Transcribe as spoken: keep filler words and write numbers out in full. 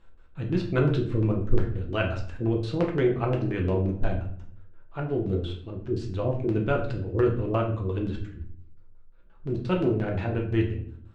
I dismounted from my perch at last, and went sauntering idly along the path. Idleness like this is often the best of ornithological industry. When suddenly I had a vision.